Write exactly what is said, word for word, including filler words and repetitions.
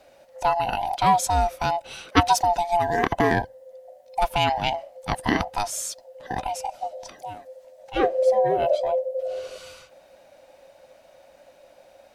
Romeo and Joseph, and I've just been thinking a lot about the family I've got this holiday season. So, yeah, yeah, so good actually.